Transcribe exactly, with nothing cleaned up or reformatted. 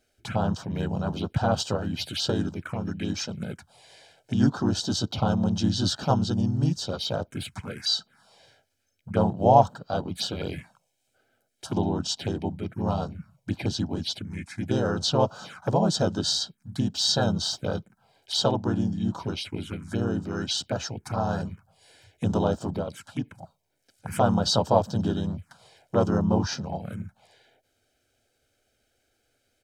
time for me. When I was a pastor, I used to say to the congregation that the Eucharist is a time when Jesus comes and he meets us at this place. Don't walk, I would say, to the Lord's table, but run, because he waits to meet you there. And so I've always had this deep sense that celebrating the Eucharist was a very, very special time in the life of God's people. I find myself often getting rather emotional and